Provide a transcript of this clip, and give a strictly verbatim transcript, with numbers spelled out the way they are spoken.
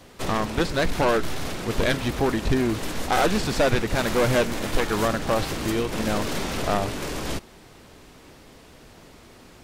Um, this next part with the M G forty-two, I just decided to kind of go ahead and take a run across the field, you know. Uh,